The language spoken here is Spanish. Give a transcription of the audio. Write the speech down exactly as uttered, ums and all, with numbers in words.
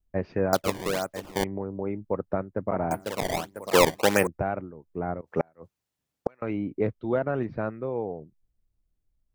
Ese dato, ese dato es muy, muy, muy importante para poder comentarlo, claro, claro. Bueno, y estuve analizando